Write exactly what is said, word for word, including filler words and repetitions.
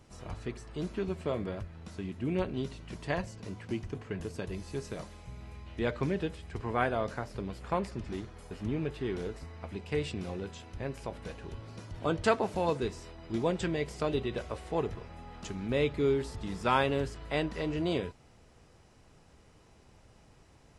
are fixed into the firmware, so you do not need to test and tweak the printer settings yourself. We are committed to provide our customers constantly with new materials, application knowledge and software tools. On top of all this, we want to make Solidator affordable to makers, designers and engineers.